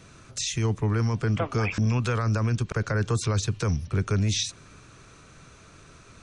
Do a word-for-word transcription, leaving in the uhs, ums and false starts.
Și e o problemă pentru că nu de randamentul pe care toți îl așteptăm. Cred că nici